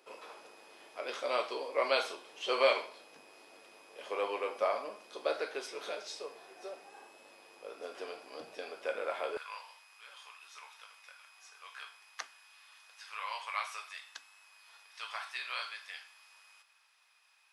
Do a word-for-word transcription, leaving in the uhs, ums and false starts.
אני חננת, הוא רמס אותו, שבר אותו. יכול לבוא לו בטענות, קבלת כסלך את סטור, זה. אתה מתנה לחבר, לא יכול לזרוק את המתנה, זה לא כזה. תפרעו כל עשתי, תוכחתי לו הביתים.